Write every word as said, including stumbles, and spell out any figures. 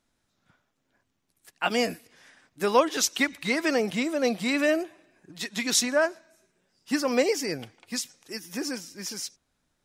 I mean, the Lord just kept giving and giving and giving. Do you see that? He's amazing. He's, this is, this is